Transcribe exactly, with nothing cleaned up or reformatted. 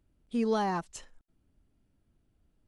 He laughed.